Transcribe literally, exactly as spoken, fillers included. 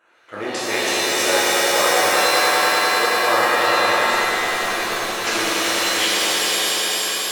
Turning to nature, he said,